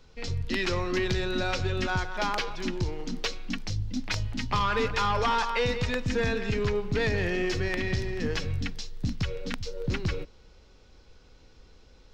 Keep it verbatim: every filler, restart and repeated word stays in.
He don't really love you like I do. Honey, how I hate to tell you, baby.